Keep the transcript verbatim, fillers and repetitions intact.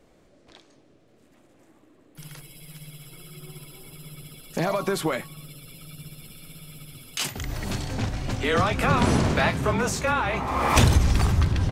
Hey, how about this way? Here I come, back from the sky.